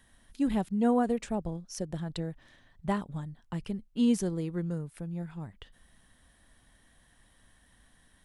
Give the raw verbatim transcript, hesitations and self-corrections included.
"You have no other trouble," said the hunter. "That one I can easily remove from your heart."